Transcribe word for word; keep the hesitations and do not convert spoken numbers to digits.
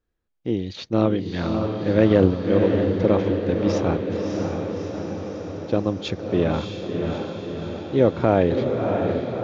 İyi, hiç ne yapayım ya. Eve geldim yoruldum trafikte bir saat. Canım çıktı ya. Yok, hayır.